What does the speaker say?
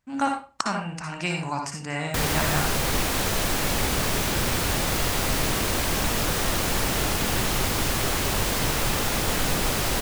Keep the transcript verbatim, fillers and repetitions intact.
심각한 단계인 것 같은데, 왜냐면